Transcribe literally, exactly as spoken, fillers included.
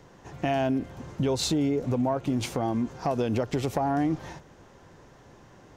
and you'll see the markings from how the injectors are firing.